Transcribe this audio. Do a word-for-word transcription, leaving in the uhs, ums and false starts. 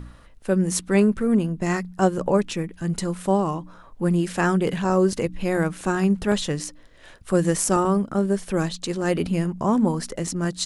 From the spring pruning back of the orchard until fall, when he found it housed a pair of fine thrushes, for the song of the thrush delighted him almost as much